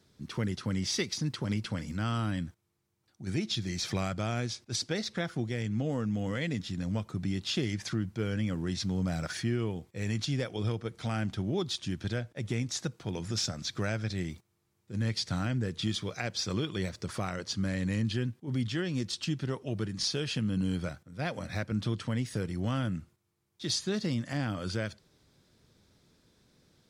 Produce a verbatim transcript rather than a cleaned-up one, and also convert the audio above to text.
in twenty twenty-six and twenty twenty-nine. With each of these flybys, the spacecraft will gain more and more energy than what could be achieved through burning a reasonable amount of fuel, energy that will help it climb towards Jupiter against the pull of the Sun's gravity. The next time that JUICE will absolutely have to fire its main engine will be during its Jupiter orbit insertion manoeuvre. That won't happen until twenty thirty-one. Just thirteen hours after